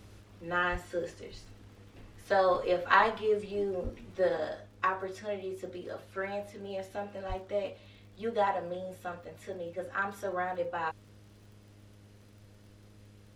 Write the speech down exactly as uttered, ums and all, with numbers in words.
nine sisters. So if I give you the opportunity to be a friend to me or something like that, you gotta mean something to me, because I'm surrounded by